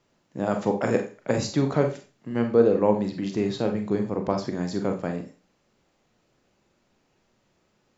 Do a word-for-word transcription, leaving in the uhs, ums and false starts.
ya for I I still can't remember the lor-mee's beach day so I've been going for the past week and I still can't find it